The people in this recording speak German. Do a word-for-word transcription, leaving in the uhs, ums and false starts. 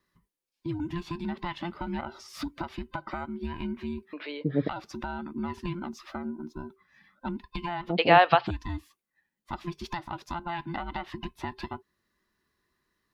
Jugendliche, die nach Deutschland kommen, ja auch super viel Bock haben, hier irgendwie, irgendwie aufzubauen und ein neues Leben anzufangen und so. Und egal, was, egal, was ist, ist auch wichtig, das aufzuarbeiten, aber dafür gibt es ja Therapie.